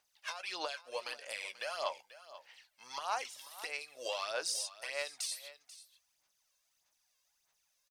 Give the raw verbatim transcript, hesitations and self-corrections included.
How do you let woman A know? My thing was, and